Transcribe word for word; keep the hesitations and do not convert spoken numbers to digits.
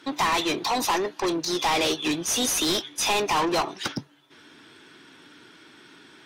大圓通粉拌意大利軟芝士青豆蓉。